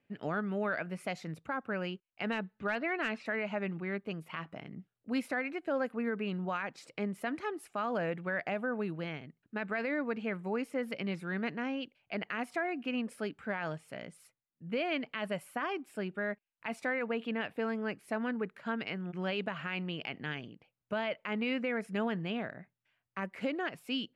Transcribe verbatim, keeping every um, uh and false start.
or more of the sessions properly, and my brother and I started having weird things happen. We started to feel like we were being watched and sometimes followed wherever we went. My brother would hear voices in his room at night, and I started getting sleep paralysis. Then, as a side sleeper, I started waking up feeling like someone would come and lay behind me at night. But I knew there was no one there. I could not see